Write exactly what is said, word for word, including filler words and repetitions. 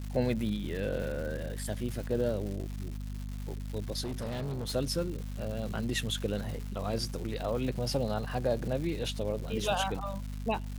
كوميدي آه، خفيفة كده و... و- وبسيطة يعني مسلسل، آه، ما عنديش مشكلة نهائي. لو عايز تقولي أقول لك مثلا على حاجة أجنبي قشطة برضه، ما ايه عنديش بقى؟ مشكلة. اه لا،